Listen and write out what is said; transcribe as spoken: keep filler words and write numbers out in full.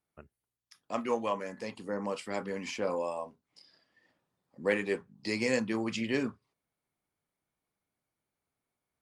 I'm doing well, man. Thank you very much for having me on your show. Um, I'm ready to dig in and do what you do.